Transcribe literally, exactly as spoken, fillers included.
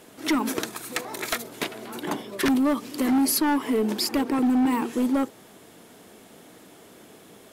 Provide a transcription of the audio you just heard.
Jump. We looked, then we saw him step on the mat. We looked.